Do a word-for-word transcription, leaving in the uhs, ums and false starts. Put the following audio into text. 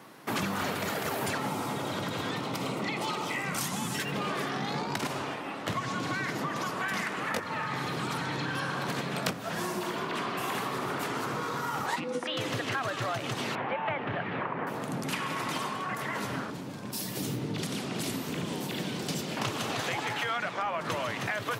Power droid. Effort